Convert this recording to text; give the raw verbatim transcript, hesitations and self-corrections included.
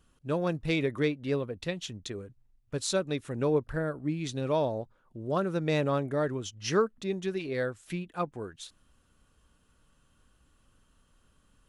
No one paid a great deal of attention to it, but suddenly, for no apparent reason at all, one of the men on guard was jerked into the air, feet upwards.